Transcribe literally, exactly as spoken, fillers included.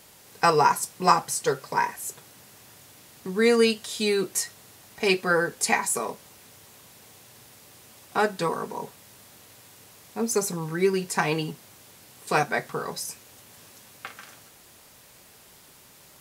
a lobster clasp. Really cute paper tassel. Adorable. Those are some really tiny flat back pearls.